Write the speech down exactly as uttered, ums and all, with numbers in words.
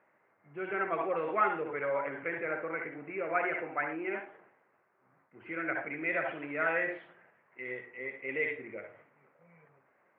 yo ya no me acuerdo cuándo, pero enfrente de la torre ejecutiva varias compañías pusieron las primeras unidades eh, eh, eléctricas.